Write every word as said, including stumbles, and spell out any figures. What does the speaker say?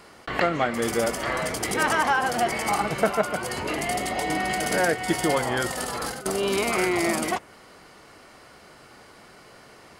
A friend of mine made that. That's awesome. Eh, keep you on use. Yeah.